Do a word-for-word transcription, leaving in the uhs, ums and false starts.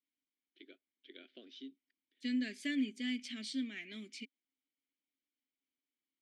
这个这个放心。真的，像你在超市买那种切